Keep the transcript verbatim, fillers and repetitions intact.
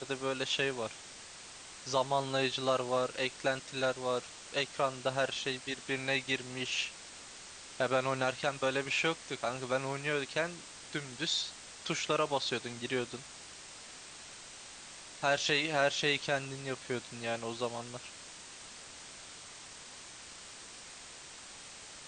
de böyle şey var. Zamanlayıcılar var, eklentiler var. Ekranda her şey birbirine girmiş. Ya ben oynarken böyle bir şey yoktu kanka. Ben oynuyorken dümdüz tuşlara basıyordun, giriyordun. Her şeyi her şeyi kendin yapıyordun yani o zamanlar.